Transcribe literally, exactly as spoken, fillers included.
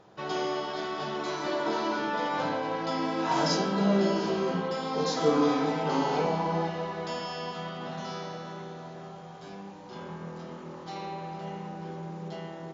Hasn't got a clue what's going on.